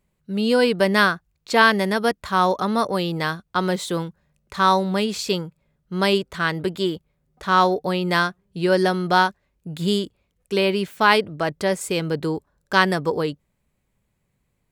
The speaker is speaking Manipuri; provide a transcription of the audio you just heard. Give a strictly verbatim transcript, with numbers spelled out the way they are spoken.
ꯃꯤꯑꯣꯏꯕꯅ ꯆꯥꯅꯅꯕ ꯊꯥꯎ ꯑꯃ ꯑꯣꯏꯅ ꯑꯃꯁꯨꯡ ꯊꯥꯎꯃꯩꯁꯤꯡ ꯃꯩ ꯊꯥꯟꯕꯒꯤ ꯊꯥꯎ ꯑꯣꯏꯅ ꯌꯣꯜꯂꯝꯕ ꯘꯤ ꯀ꯭ꯂꯦꯔꯤꯐꯥꯏꯗ ꯕꯠꯇꯔ ꯁꯦꯝꯕꯗꯨ ꯀꯥꯟꯅꯕ ꯑꯣꯏ꯫